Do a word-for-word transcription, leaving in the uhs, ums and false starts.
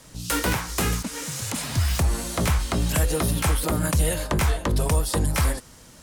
Тратил все чувства на тех, кто вовсе не ценит.